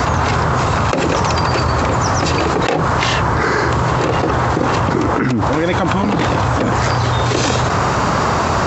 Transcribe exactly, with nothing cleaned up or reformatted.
We're gonna come home.